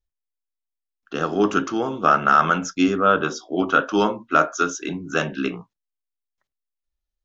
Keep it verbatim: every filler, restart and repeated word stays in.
Der Rote Turm war Namensgeber des Roter Turm-Platzes in Sendling.